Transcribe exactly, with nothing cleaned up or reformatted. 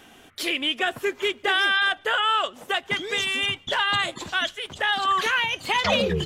君が好きだと叫びたい明日を変えてみ